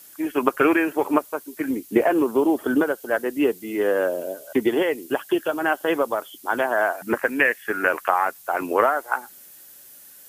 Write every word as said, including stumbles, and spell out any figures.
يوسف بكالوريا فوق خمسطاش بالمئة، لانه الظروف المدرسه الاعداديه بسيدي الهاني الحقيقه معناها صعيبه برشا، معناها ما سمعش القاعات تاع المرافعه،